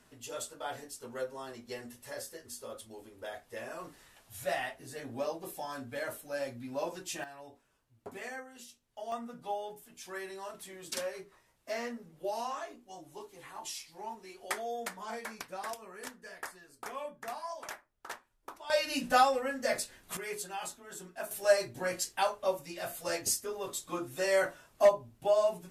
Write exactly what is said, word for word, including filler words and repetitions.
It just about hits the red line again to test it and starts moving back down. That is a well-defined bear flag below the channel. Bearish on the gold for trading on Tuesday. And why? Well, look at how strong the almighty dollar index is. Go dollar! Mighty dollar index creates an Oscarism F flag, breaks out of the F flag, still looks good there above the